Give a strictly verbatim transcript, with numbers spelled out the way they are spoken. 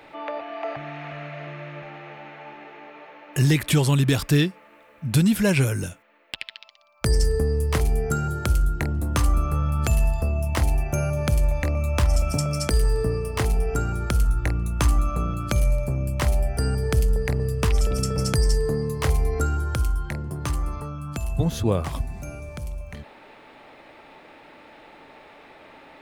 Lectures en liberté, Denis Flageol. Bonsoir.